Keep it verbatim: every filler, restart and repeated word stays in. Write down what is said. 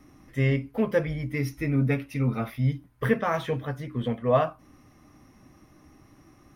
comptabilité sténodactylographie, préparation pratique aux emplois.